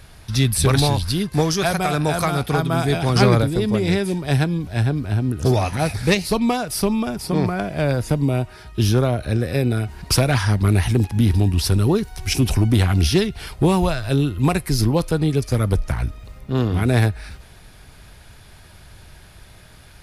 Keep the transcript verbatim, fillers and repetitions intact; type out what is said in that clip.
جديد سيرمون موجود حتى على موقعنا ترو دبليو بوان جوهره اف ام. هذا اهم اهم اهم الاصلاحات. ثم ثم ثم آه ثم اجراء اللي انا بصراحه ما انا حلمت به منذ سنوات باش ندخلوا به عام الجاي، وهو المركز الوطني لاضطراب التعلم. معناها